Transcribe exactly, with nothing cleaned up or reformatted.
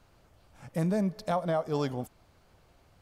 And then out and out illegal